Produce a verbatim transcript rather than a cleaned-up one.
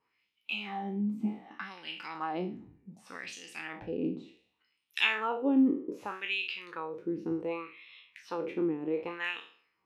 And I'll link all my sources on our page. I love when somebody can go through something so traumatic and that